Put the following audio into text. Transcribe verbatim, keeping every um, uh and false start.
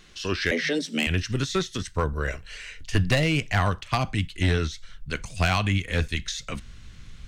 Association's Management Assistance Program. Today, our topic is the cloudy ethics of